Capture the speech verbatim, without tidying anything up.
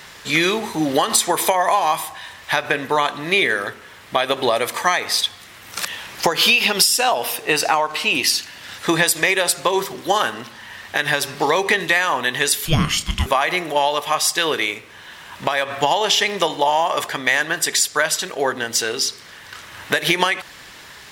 You who once were far off have been brought near by the blood of Christ. For he himself is our peace, who has made us both one and has broken down in his flesh the dividing wall of hostility by abolishing the law of commandments expressed in ordinances, that he might